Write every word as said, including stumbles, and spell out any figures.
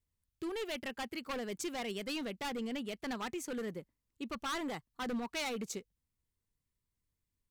துணி வெட்டுற கத்திரிக்கோலை வச்சு வேற எதையும் வெட்டாதீங்கன்னு எத்தனை வாட்டி சொல்லுறது? இப்ப பாருங்க, அது மொக்கையாயிடுச்சு.